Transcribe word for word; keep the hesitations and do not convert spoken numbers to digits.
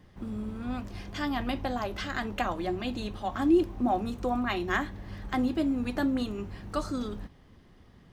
อืมถ้างั้นไม่เป็นไรถ้าอันเก่ายังไม่ดีพออันนี้หมอมีตัวใหม่นะอันนี้เป็นวิตามินก็คือ